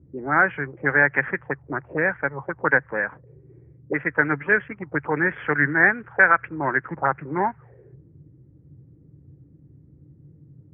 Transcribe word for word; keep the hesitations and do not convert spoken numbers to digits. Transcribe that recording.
Et moi, je me curais à café de cette matière, ça s'appelle prodater. Et c'est un objet aussi qui peut tourner sur lui-même très rapidement, le plus rapidement.